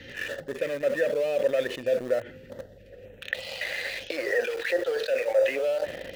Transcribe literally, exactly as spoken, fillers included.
esta normativa aprobada por la legislatura. Y el objeto de esta normativa